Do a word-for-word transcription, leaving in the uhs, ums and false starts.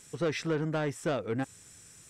aşılarında ise önemli